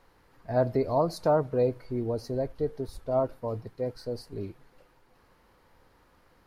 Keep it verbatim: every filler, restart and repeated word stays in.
At the All-Star break he was selected to start for the Texas League.